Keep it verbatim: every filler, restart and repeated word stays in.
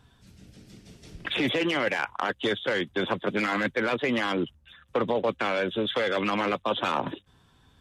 Sí, señora, aquí estoy. Desafortunadamente la señal por Bogotá a veces juega una mala pasada.